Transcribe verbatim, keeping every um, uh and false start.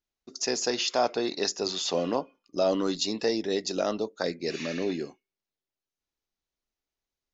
Sukcesaj ŝtatoj estas Usono, la Unuiĝintaj Reĝlando kaj Germanujo.